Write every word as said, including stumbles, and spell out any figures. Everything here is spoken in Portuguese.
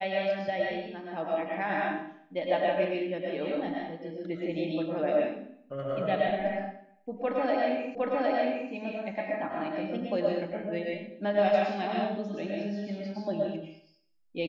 Aí acho que daí de Natal pra cá, dá dá pra ver meio de avião, né? Porque às vezes eu desceria em Porto Alegre. E dá pra ver. O Porto Alegre, o Porto Alegre em cima é capital, né? Então tem coisa pra fazer. Mas eu acho que não é um dos grandes destinos românticos. E aí,